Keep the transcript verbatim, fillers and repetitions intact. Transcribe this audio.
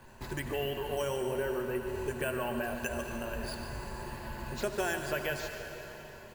to be gold or oil or whatever. They, they've got it all mapped out and nice. And sometimes, I guess,